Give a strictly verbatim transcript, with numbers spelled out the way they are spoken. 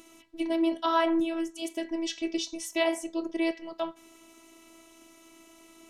витамин А не воздействует на межклеточные связи, благодаря этому там